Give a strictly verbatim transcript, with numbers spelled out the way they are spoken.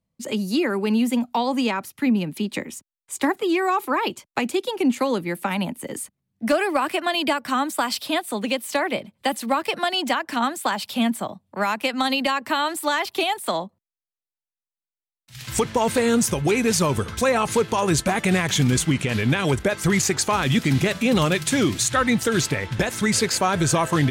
a year when using all the app's premium features. Start the year off right by taking control of your finances. Go to rocketmoney.com slash cancel to get started. That's rocketmoney.com slash cancel. rocketmoney.com slash cancel. Football fans, the wait is over. Playoff football is back in action this weekend, and now with Bet three sixty-five, you can get in on it too. Starting Thursday, Bet three sixty-five is offering